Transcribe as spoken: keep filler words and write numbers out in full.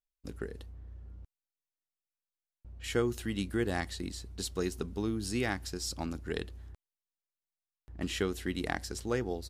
the grid. Show three D Grid Axes displays the blue Z-axis on the grid, and Show three D Axis Labels